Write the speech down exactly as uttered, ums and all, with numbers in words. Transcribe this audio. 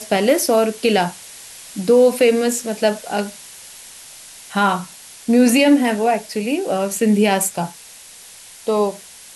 Palace और किला, दो famous मतलब आ, हाँ म्यूजियम है वो एक्चुअली सिंधियास का। तो